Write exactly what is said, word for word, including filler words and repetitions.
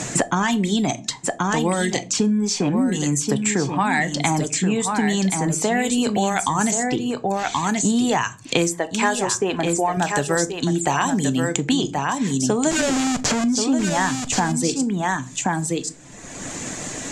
I mean it. The word 真心 means the true heart, and it's used to mean sincerity or honesty. 이야 is the casual statement form of the verb 이다, meaning to be. So literally, 진심이야 translates